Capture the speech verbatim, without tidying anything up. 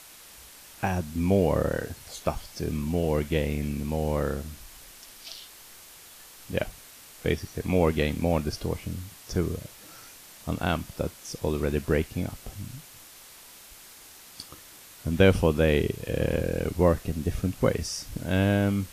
add more stuff to more gain, more, yeah, basically more gain, more distortion to uh, an amp that's already breaking up. And therefore they uh, work in different ways. Um,